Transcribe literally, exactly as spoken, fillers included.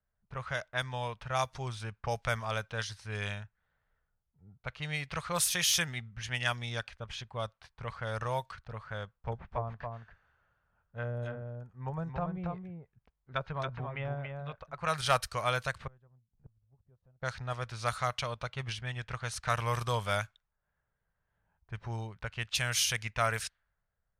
trochę emo trapu z popem, ale też z takimi trochę ostrzejszymi brzmieniami, jak na przykład trochę rock, trochę pop-punk. Pop e, momentami, momentami na tym albumie, albumie, no to akurat rzadko, ale tak powiedziałbym, w dwóch piosenkach nawet zahacza o takie brzmienie trochę scarlordowe, typu takie cięższe gitary w